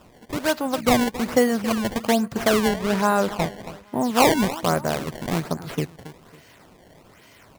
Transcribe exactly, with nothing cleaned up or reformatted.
Det är för att hon var den liten tjejen som var med kompisar och gjorde det här och så. Hon var nog bara där liksom ensam på sitt.